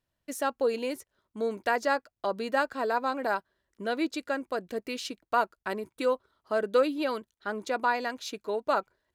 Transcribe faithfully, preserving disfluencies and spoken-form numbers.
दिसा पयलींच मुमताजाक अबिदा खाला वांगडा नवी चिकन पद्दती शिकपाक आनी त्यो हर्दोय येवन हांगच्या बायलांक शिकोवपाक